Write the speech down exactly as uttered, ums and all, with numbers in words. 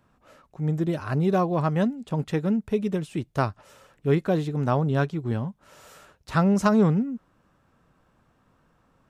국민들이 아니라고 하면 정책은 폐기될 수 있다. 여기까지 지금 나온 이야기고요. 장상윤